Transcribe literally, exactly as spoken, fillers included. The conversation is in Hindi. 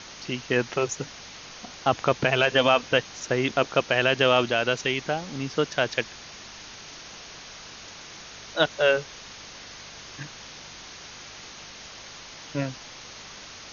ठीक है, तो स- आपका पहला जवाब स- सही, आपका पहला जवाब ज्यादा सही था, उन्नीस सौ छियासठ।